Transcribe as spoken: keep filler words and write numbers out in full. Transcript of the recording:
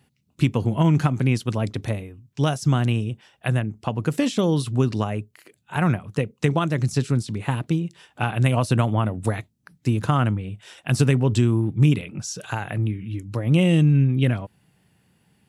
people who own companies would like to pay less money. And then public officials would like, I don't know, they, they want their constituents to be happy. Uh, and they also don't want to wreck the economy. And so they will do meetings uh, and you, you bring in, you know,